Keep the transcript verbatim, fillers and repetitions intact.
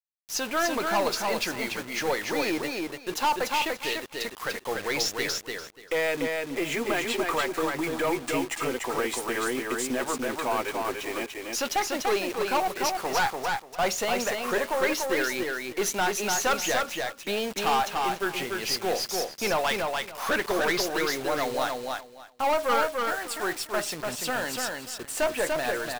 So during so McCullough's, McCullough's interview, interview with Joy, Joy Reid, Reid, the topic, the topic shifted, shifted to critical, to critical race, race theory. theory. And, and as you as mentioned, you correctly, correctly, we don't, we don't teach critical race theory. theory. It's never it's been never taught in Virginia. So technically, so McCullough, McCullough is correct, is correct by saying, by saying that critical that race theory is not a subject, subject being taught, taught in Virginia, Virginia schools. schools. You know, like, you know, like critical, critical race theory one oh one. However, However, parents were expressing concerns that subject matter is